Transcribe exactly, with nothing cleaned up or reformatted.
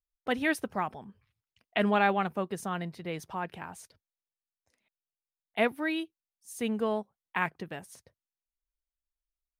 But here's the problem, and what I want to focus on in today's podcast. Every single activist